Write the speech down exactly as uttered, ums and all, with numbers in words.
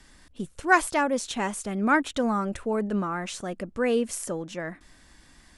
He thrust out his chest and marched along toward the marsh like a brave soldier.